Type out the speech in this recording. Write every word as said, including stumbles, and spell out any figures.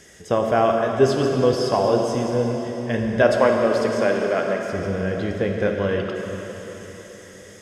itself out. This was the most solid season, and that's why I'm most excited about next season. And I do think that like